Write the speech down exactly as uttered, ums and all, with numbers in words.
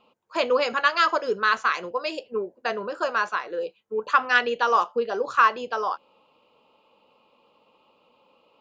เห็นหนูเห็นพนักงานคนอื่นมาสายหนูก็ไม่หนูแต่หนูไม่เคยมาสายเลยหนูทำงานดีตลอดคุยกับลูกค้าดีตลอด